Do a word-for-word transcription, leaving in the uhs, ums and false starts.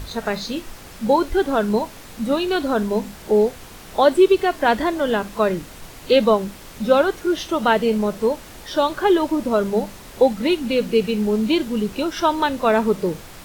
পাশাপাশি বৌদ্ধ ধর্ম, জৈন ধর্ম ও অজীবিকা প্রাধান্য লাভ করে এবং জরথুস্ট্রবাদের মতো সংখ্যালঘু ধর্ম ও গ্রিক দেবদেবীর মন্দিরগুলিকেও সম্মান করা হতো।